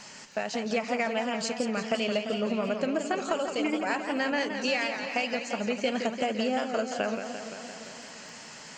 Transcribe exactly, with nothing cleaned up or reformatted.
فعشان دي حاجه عامله لها مشاكل مع خلق الله كلهم عامه. بس انا خلاص يعني ببقى عارفه ان انا دي حاجه في صاحبتي انا خدتها بيها خلاص، فاهمه؟